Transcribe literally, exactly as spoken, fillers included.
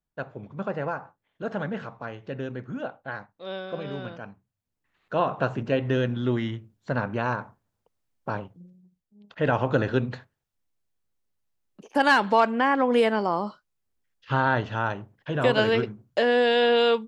แต่ผมก็ไม่เข้าใจว่าแล้วทำไมไม่ขับไปจะเดินไปเพื่ออ่ะเก็ไม่รู้เหมือนออกันก็ตัดสินใจเดินลุยสนามหญ้าไปให้เราเขาเกิดอะไรขึ้นสนามบอลหน้าโรงเรียนอะเหรอใช่ใช่ให้เราเกิดอะไรเกิดอะไรขึ้นเออ